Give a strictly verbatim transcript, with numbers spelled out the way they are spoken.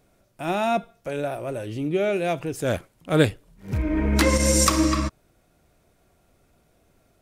Hop là, voilà, jingle et après ça. Allez.